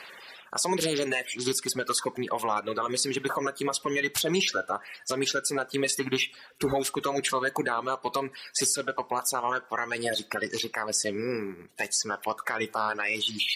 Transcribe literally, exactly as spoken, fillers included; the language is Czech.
A samozřejmě, že ne vždycky jsme to schopni ovládnout, ale myslím, že bychom nad tím aspoň měli přemýšlet a zamýšlet se nad tím, jestli když tu housku tomu člověku dáme a potom si sebe poplacáváme po rameni a říkali, říkáme si, hmm, teď jsme potkali Pána Ježíše.